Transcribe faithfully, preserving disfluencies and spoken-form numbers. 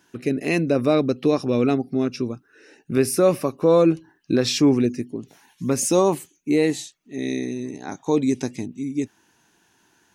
כן, אין דבר בטוח בעולם כמו התשובה. וסוף הכל לשוב לתיקון. בסוף יש, אה, הכל יתקן.